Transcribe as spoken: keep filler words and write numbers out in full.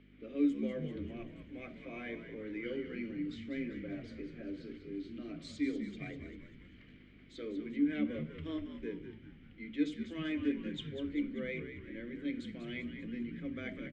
The hose barb on the Mach five or the O-ring on the strainer basket has is not sealed tightly. So when you have a pump that you just primed it and it's working great and everything's fine, and then you come back and